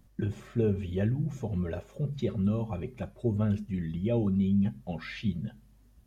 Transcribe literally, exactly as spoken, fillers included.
Le fleuve Yalu forme la frontière nord avec la province du Liaoning en Chine.